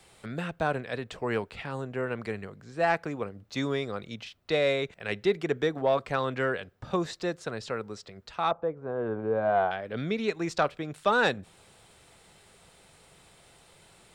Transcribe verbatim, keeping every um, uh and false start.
I map out an editorial calendar, and I'm going to know exactly what I'm doing on each day. And I did get a big wall calendar and Post-its, and I started listing topics, and it immediately stopped being fun.